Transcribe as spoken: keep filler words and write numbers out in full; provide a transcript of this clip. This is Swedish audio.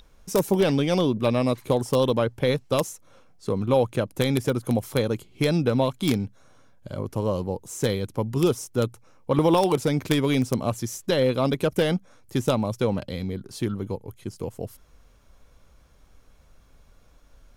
Så förändringar nu, bland annat Carl Söderberg petas. Som lagkapten istället kommer Fredrik Händemark in och tar över C ett på bröstet. Oliver Lauritsen kliver in som assisterande kapten tillsammans då med Emil Sylvegård och Kristoffer